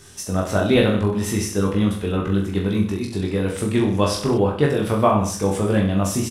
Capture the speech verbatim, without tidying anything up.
att så här, ledande publicister, opinionsbildare och politiker bör inte ytterligare förgrova språket eller förvanska och förvränga nazism